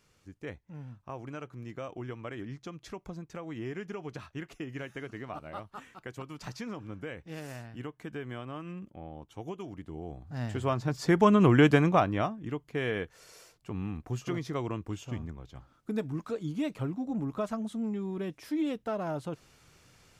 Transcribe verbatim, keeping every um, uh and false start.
때 음. 아 우리나라 금리가 올 연말에 일 점 칠오 퍼센트라고 예를 들어보자 이렇게 얘기를 할 때가 되게 많아요. 그러니까 저도 자신은 없는데 예. 이렇게 되면은 어, 적어도 우리도 예. 최소한 세 번은 올려야 되는 거 아니야? 이렇게 좀 보수적인 시각으로는 볼 수도 있는 거죠. 근데 물가 이게 결국은 물가 상승률의 추이에 따라서